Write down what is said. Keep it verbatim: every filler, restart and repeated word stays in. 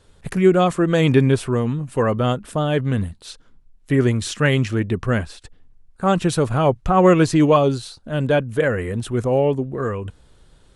Klyudov remained in this room for about five minutes, feeling strangely depressed, conscious of how powerless he was and at variance with all the world.